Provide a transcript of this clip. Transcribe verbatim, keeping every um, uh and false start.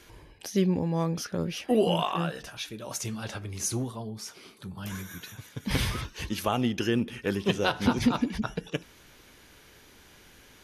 sieben Uhr morgens, glaube ich. Oh, alter Schwede, aus dem Alter bin ich so raus. Du meine Güte. Ich war nie drin, ehrlich gesagt.